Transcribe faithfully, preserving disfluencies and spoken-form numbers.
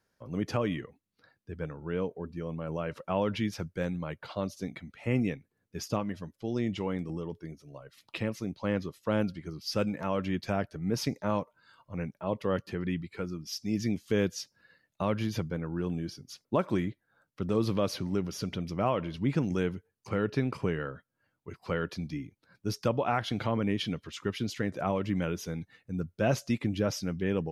Let me tell you, they've been a real ordeal in my life. Allergies have been my constant companion. They stopped me from fully enjoying the little things in life, canceling plans with friends because of sudden allergy attack to missing out on an outdoor activity because of the sneezing fits. Allergies have been a real nuisance. Luckily, for those of us who live with symptoms of allergies, we can live Claritin Clear with Claritin D. This double action combination of prescription strength allergy medicine and the best decongestant available